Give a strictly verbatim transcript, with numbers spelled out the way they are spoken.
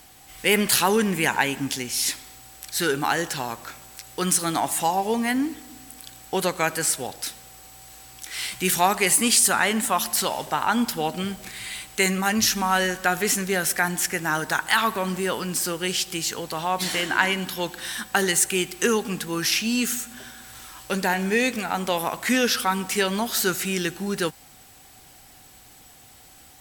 Wem trauen wir eigentlich so im Alltag? Unseren Erfahrungen oder Gottes Wort? Die Frage ist nicht so einfach zu beantworten, denn manchmal, da wissen wir es ganz genau, da ärgern wir uns so richtig oder haben den Eindruck, alles geht irgendwo schief und dann mögen an der Kühlschranktür noch so viele gute